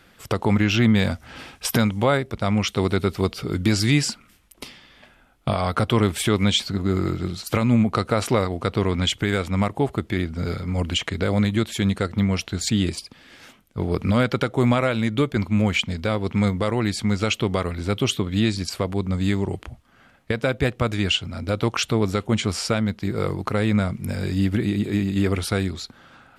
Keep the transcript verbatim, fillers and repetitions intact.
в таком режиме стенд-бай, потому что вот этот вот безвиз, который все, значит, страну как осла, у которого, значит, привязана морковка перед мордочкой, да, он идет, все никак не может съесть. Вот. Но это такой моральный допинг мощный, да, вот мы боролись, мы за что боролись? За то, чтобы ездить свободно в Европу. Это опять подвешено, да, только что вот закончился саммит Украина-Евросоюз.